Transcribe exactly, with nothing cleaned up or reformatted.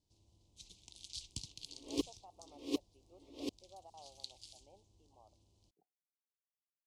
No se sap amb exactitud la seva data de naixement i mort.